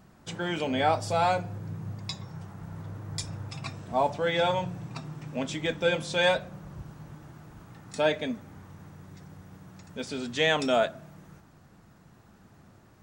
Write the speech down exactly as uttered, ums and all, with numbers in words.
Screws on the outside, all three of them. Once you get them set, taking, this is a jam nut.